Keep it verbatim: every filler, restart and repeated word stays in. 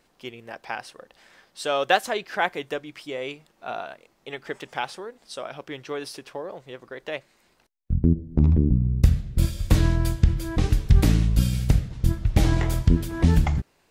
getting that password. So that's how you crack a W P A uh, encrypted password. So I hope you enjoy this tutorial. You have a great day.